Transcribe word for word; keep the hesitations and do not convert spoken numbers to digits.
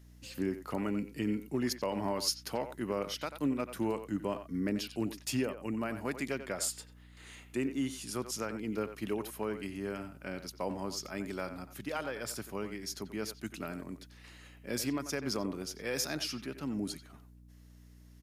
Willkommen in Ulis Baumhaus, Talk über Stadt und Natur, über Mensch und Tier. Und mein heutiger Gast, den ich sozusagen in der Pilotfolge hier äh, des Baumhauses eingeladen habe, für die allererste Folge, ist Tobias Bücklein. Und er ist jemand sehr Besonderes. Er ist ein studierter Musiker.